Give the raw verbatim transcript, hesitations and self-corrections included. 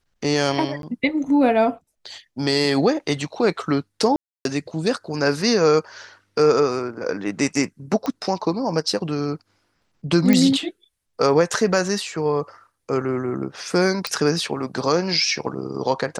Et, euh, Même goût alors. mais ouais, et du coup, avec le temps, on a découvert qu'on avait euh, euh, les- des, des- beaucoup de points communs en matière de, de De musique. musique. Euh, ouais, très basé sur euh, le, le- le funk, très basé sur le grunge, sur le rock